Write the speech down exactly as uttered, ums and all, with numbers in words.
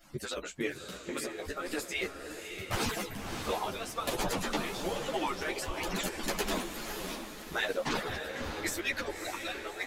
Wie zusammen spielen. Wir müssen das Ziel. So, und das war oh, Drake ist richtig. Meine Damen und Herren, ist willkommen.